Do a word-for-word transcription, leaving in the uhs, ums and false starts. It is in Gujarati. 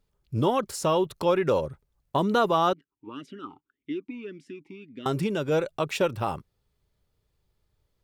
north south corridor Ahmedabad, Vasna APMC થી ગાંધીનગર અક્ષરધામ